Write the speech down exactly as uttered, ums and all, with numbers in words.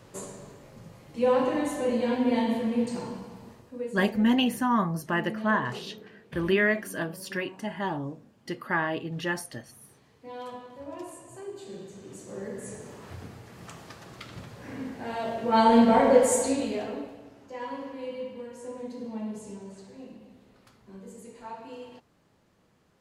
The author is but a young man from Utah. Who is like many songs by The Clash, the lyrics of Straight to Hell decry injustice. Now, there was some truth to these words. Uh, while in Bartlett's studio, Dallin created work similar to the one you see on the screen. Uh, this is a copy